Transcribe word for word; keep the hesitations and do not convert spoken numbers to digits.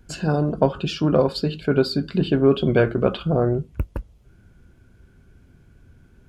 Herrn auch die Schulaufsicht für das südliche Württemberg übertragen.